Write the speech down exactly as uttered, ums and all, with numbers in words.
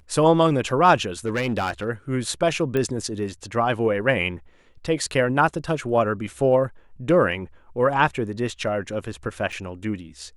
So among the Torajas, the rain doctor, whose special business it is to drive away rain, takes care not to touch water before, during, or after the discharge of his professional duties.